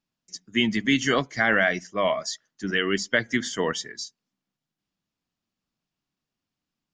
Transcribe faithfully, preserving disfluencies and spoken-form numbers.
The individual Karaite laws to their respective sources.